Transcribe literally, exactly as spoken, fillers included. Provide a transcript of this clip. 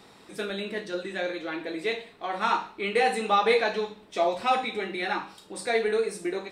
Description में link है, जल्दी जाकर के ज्वाइन कर लीजिए। और हाँ, इंडिया जिम्बाब्वे का जो चौथा टी ट्वेंटी है ना, उसका भी वीडियो इस वीडियो के